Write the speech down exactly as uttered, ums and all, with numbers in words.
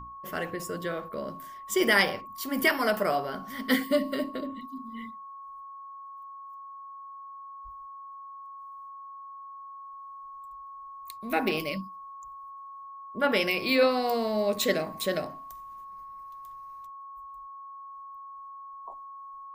fare questo gioco. Sì, dai, ci mettiamo alla prova. Va bene, va bene, io ce l'ho, ce l'ho.